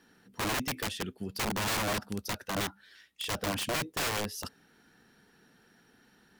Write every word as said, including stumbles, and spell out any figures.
פוליטיקה של קבוצה גדולה לעומת קבוצה קטנה, שאתה משמיט שחקן